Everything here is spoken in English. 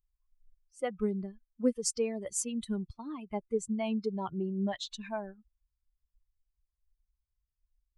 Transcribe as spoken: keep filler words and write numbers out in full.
said Brenda, with a stare that seemed to imply that this name did not mean much to her.